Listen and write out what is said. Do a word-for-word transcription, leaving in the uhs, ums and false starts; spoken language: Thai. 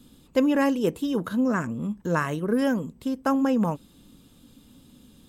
แต่มีรายละเอียดที่อยู่ข้างหลังหลายเรื่องที่ต้องไม่มอง